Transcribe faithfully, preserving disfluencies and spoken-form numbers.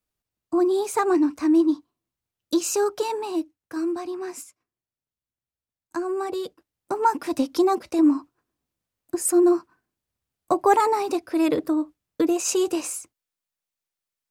お兄様のために一生懸命頑張ります。あんまりうまくできなくても、その、怒らないでくれると嬉しいです。